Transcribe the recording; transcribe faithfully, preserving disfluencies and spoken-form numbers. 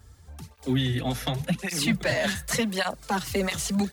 Oui, enfin. Super, très bien, parfait, merci beaucoup.